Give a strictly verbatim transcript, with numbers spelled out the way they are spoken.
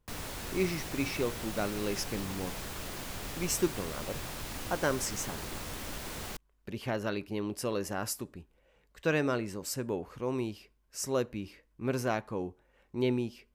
Ježiš prišiel ku galilejskému moru. Vystúpil na vrch a tam si sadol. Prichádzali k nemu celé zástupy, ktoré mali so sebou chromých, slepých, mrzákov, nemých